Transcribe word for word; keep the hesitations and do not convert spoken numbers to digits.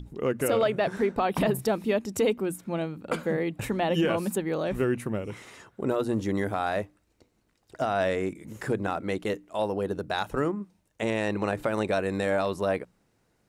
Like, so uh, like that pre-podcast dump you had to take was one of a very traumatic yes, moments of your life? Very traumatic. When I was in junior high, I could not make it all the way to the bathroom. And when I finally got in there, I was like,